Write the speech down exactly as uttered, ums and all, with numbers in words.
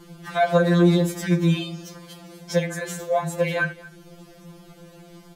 have allegiance to the Texas once again.